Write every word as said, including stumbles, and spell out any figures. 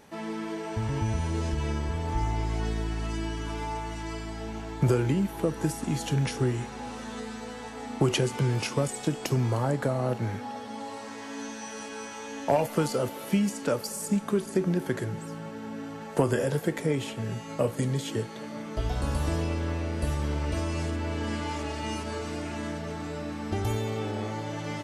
The leaf of this eastern tree, which has been entrusted to my garden, offers a feast of secret significance for the edification of the initiate.